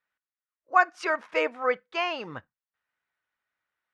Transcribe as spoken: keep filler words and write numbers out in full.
What's your favorite game?